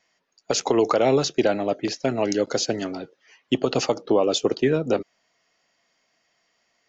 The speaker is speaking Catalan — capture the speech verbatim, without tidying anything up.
Es col·locarà l'aspirant a la pista en el lloc assenyalat i pot efectuar la sortida de